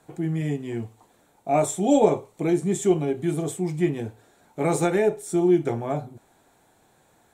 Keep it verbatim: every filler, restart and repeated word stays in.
по имению. А слово, произнесенное без рассуждения, разоряет целые дома.